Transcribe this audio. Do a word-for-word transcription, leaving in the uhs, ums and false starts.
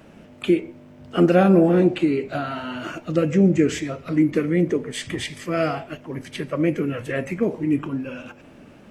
che andranno anche a, ad aggiungersi all'intervento che, che si fa con l'efficientamento energetico, quindi con il,